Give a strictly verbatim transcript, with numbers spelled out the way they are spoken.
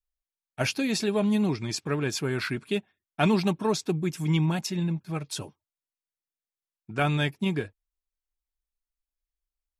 А что, если вам не нужно исправлять свои ошибки, а нужно просто быть внимательным творцом? Данная книга